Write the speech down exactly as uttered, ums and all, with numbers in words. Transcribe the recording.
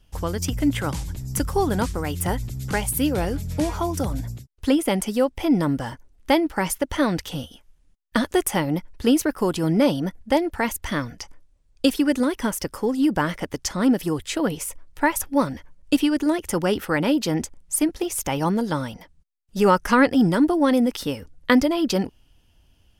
Quality control. To call an operator, press zero or hold on. Please enter your PIN number, then press the pound key. At the tone, please record your name, then press pound. If you would like us to call you back at the time of your choice, press one. If you would like to wait for an agent, simply stay on the line. You are currently number one in the queue, and an agent